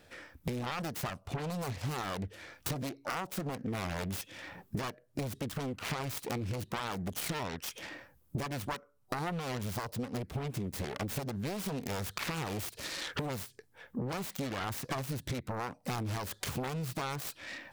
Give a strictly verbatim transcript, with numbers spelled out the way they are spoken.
beyond itself, pointing ahead to the ultimate marriage that is between Christ and his bride, the church. That is what all marriage is ultimately pointing to. And so the vision is Christ, who has rescued us as his people and has cleansed us